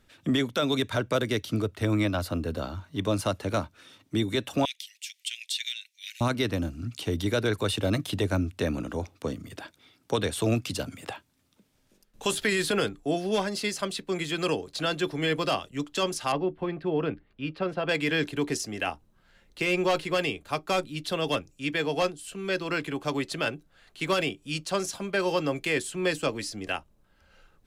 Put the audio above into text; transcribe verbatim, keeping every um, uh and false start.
미국 당국이 발빠르게 긴급 대응에 나선 데다 이번 사태가 미국의 통화 긴축 정책을 완화하게 되는 계기가 될 것이라는 기대감 때문으로 보입니다. 보도에 송욱 기자입니다. 코스피 지수는 오후 한 시 삼십 분 기준으로 지난주 금요일보다 육 점 사구 포인트 오른 이천사백일을 기록했습니다. 개인과 기관이 각각 이천억 원, 이백억 원 순매도를 기록하고 있지만 기관이 이천삼백억 원 넘게 순매수하고 있습니다.